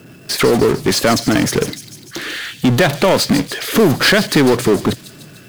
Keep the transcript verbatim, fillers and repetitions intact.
frågor vid svenskt näringsliv. I detta avsnitt fortsätter vårt fokus